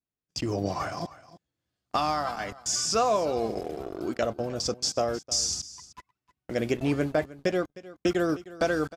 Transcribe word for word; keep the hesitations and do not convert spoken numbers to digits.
with you a while. Alright, so we got a bonus at the start. I'm gonna get an even better, bigger, bigger, better